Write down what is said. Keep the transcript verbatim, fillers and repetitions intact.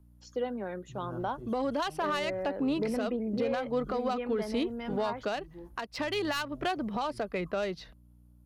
यशस्tiremiyorum şu anda. बहुधा सहायक तकनीक सब जेना गुरकौआ कुर्सी, वॉकर आ छड़ी लाभप्रद भऽ सकैत अछि।